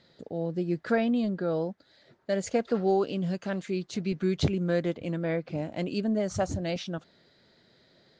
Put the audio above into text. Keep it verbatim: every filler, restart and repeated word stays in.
or the Ukrainian girl that escaped the war in her country to be brutally murdered in America, and even the assassination of